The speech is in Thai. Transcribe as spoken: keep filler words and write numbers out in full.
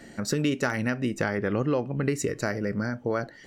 ซึ่งดีใจนะดีใจแต่ลดลงก็ไม่ได้เสียใจอะไรมากเพราะว่า